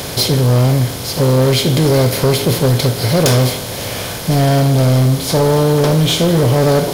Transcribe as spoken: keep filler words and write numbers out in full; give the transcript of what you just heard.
Suit around, so I should do that first before I take the head off. And um, so let me show you how that